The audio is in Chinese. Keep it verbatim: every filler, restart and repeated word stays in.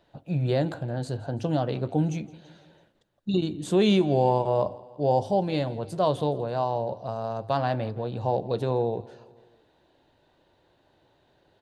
语言可能是很重要的一个工具。所以，所以我我后面我知道说我要呃搬来美国以后，我就